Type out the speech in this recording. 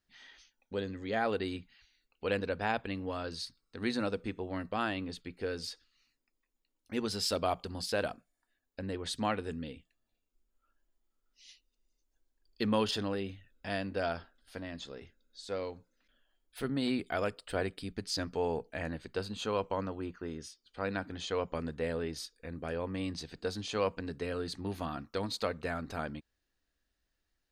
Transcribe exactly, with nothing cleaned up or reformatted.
When in reality, what ended up happening was the reason other people weren't buying is because it was a suboptimal setup, and they were smarter than me emotionally and uh, financially. So for me, I like to try to keep it simple, and if it doesn't show up on the weeklies, it's probably not going to show up on the dailies. And by all means, if it doesn't show up in the dailies, move on. Don't start downtiming.